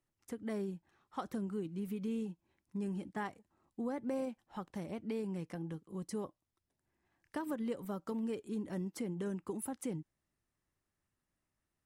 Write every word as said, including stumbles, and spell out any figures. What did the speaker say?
Trước đây, họ thường gửi đê vê đê, nhưng hiện tại, u ét bê hoặc thẻ ét đê ngày càng được ưa chuộng. Các vật liệu và công nghệ in ấn chuyển đơn cũng phát triển.